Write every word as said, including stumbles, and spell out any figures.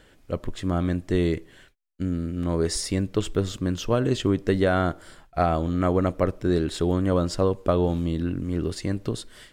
aproximadamente novecientos pesos mensuales. Y ahorita ya a una buena parte del segundo año avanzado pago mil, mil doscientos.